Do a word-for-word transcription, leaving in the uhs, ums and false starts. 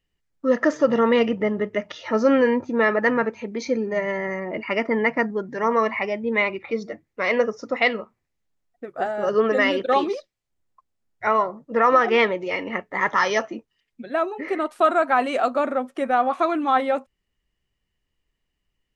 وهي قصة درامية جدا بتبكي. أظن إن أنتي ما مادام ما بتحبيش ال- الحاجات النكد والدراما والحاجات دي ما يعجبكيش ده، مع إن قصته حلوة. بس تبقى أظن ما فيلم درامي. يعجبكيش. اه دراما لا جامد يعني، هت... هتعيطي. لا، ممكن اتفرج عليه، اجرب كده واحاول معيط.